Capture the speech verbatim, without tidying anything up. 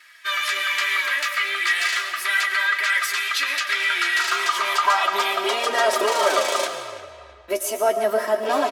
Ведь сегодня выходной.